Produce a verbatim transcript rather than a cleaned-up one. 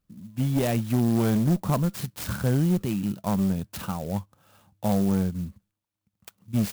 Vi er jo øh, nu kommet til tredje del om øh, Tower, og øh, vi